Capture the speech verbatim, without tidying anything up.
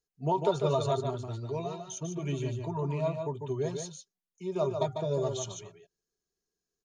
Moltes de les armes d'Angola són d'origen colonial portuguès i del Pacte de Varsòvia.